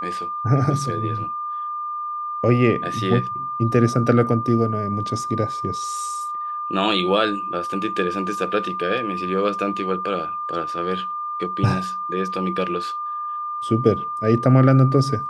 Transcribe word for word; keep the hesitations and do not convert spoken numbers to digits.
Eso, eso es diezmo. Oye, Así muy es. interesante hablar contigo, Noé. Muchas gracias. No, igual, bastante interesante esta plática, ¿eh? Me sirvió bastante igual para, para saber qué opinas de esto, mi Carlos. Súper. Ahí estamos hablando entonces.